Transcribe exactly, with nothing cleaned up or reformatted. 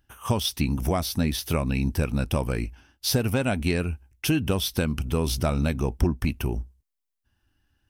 hosting własnej strony internetowej, serwera gier czy dostęp do zdalnego pulpitu.